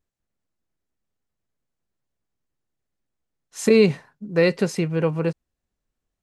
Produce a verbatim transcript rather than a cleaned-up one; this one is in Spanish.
Sí, de hecho sí, pero por eso.